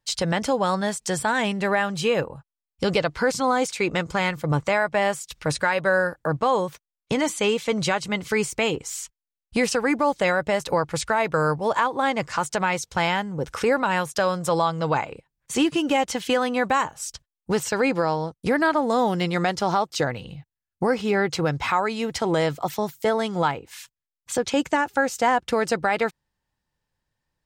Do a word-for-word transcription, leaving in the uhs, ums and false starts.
to mental wellness designed around you. You'll get a personalized treatment plan from a therapist, prescriber, or both in a safe and judgment-free space. Your Cerebral therapist or prescriber will outline a customized plan with clear milestones along the way, so you can get to feeling your best. With Cerebral, you're not alone in your mental health journey. We're here to empower you to live a fulfilling life. So take that first step towards a brighter